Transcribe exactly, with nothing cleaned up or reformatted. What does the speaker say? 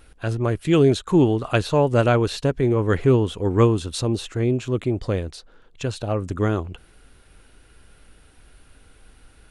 As my feelings cooled, I saw that I was stepping over hills or rows of some strange-looking plants just out of the ground.